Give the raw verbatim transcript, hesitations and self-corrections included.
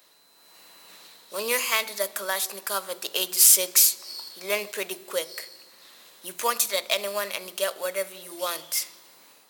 When you're handed a Kalashnikov at the age of six, you learn pretty quick. You point it at anyone and you get whatever you want.